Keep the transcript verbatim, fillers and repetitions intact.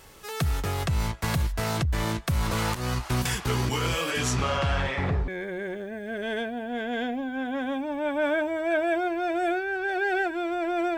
The world is mine.